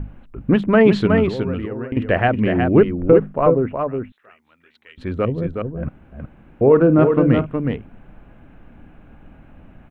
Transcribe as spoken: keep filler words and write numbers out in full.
But Miss Mason, Miss Mason already arranged to have me whip her father's train when this case is over, and order enough for me.